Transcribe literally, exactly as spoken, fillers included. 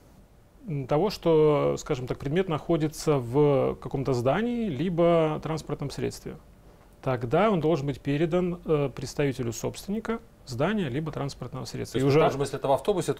того, что, скажем так, предмет находится в каком-то здании либо транспортном средстве. Тогда он должен быть передан э, представителю собственника здания либо транспортного средства. И уже, даже если это в автобусе, то